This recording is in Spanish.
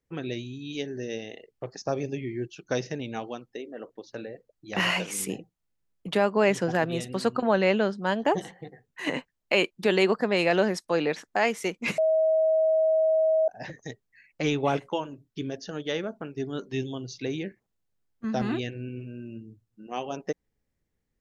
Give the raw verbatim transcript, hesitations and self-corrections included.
me leí el de, porque estaba viendo Jujutsu Kaisen y no aguanté y me lo puse a leer y ya lo Ay, terminé. sí, yo hago Y eso, o sea, mi esposo también, como lee los mangas, eh, yo le digo que me diga los spoilers. Ay, sí. e igual con Kimetsu no Yaiba, con Demon, Demon Slayer, Ujú. también no aguanté